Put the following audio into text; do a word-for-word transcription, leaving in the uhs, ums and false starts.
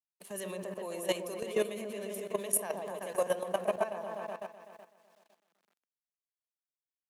fazer muita coisa. E todo dia eu me arrependo de ter começado, porque agora não dá pra parar.